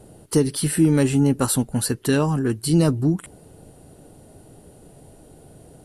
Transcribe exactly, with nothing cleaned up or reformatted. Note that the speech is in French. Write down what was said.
tel qu'il fut imaginé par son concepteur, le Dynabook.